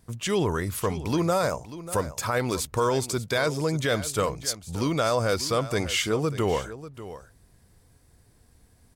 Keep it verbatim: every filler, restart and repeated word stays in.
Jewelry from Blue Nile. From timeless pearls to dazzling gemstones, Blue Nile has something she'll adore.